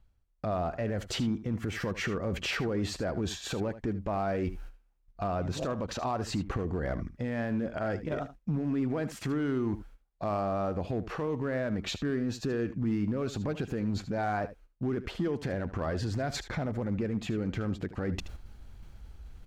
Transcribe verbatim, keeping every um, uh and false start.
uh, N F T infrastructure of choice that was selected by uh, the Starbucks Odyssey program. And uh, yeah. when we went through uh, the whole program, experienced it, we noticed a bunch of things that would appeal to enterprises. And that's kind of what I'm getting to in terms of the criteria